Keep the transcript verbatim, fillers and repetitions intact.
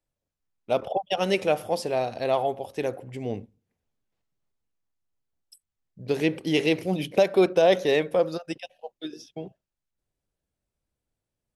La première année que la France elle a, elle a remporté la Coupe du Monde. De ré- il répond du tac au tac, il n'y a même pas besoin des quatre propositions.